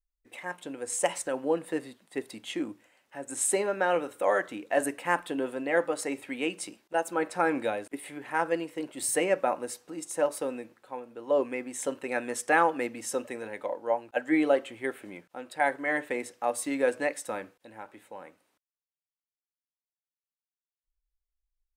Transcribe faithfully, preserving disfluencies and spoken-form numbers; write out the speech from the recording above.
The captain of a Cessna one fifty-two has the same amount of authority as a captain of an Airbus A three eighty. That's my time, guys. If you have anything to say about this, please tell so in the comment below. Maybe something I missed out, maybe something that I got wrong. I'd really like to hear from you. I'm Tarek Merryface. I'll see you guys next time, and happy flying.